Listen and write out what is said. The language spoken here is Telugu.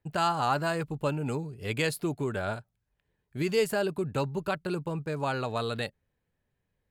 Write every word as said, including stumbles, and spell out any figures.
ఇంత ఆదాయపు పన్నును ఎగేస్తూ కూడా విదేశాలకు డబ్బు కట్టలు పంపే వాళ్ళ వల్లనే.